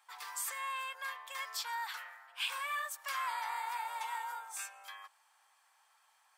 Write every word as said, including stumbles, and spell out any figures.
Say not get your hairs bells.